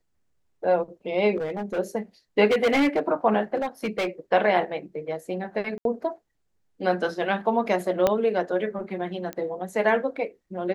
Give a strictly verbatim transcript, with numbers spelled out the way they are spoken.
Ok, bueno, entonces, lo que tienes es que proponértelo si te gusta realmente, ya si no te gusta, no, entonces no es como que hacerlo obligatorio, porque imagínate, uno hacer algo que no le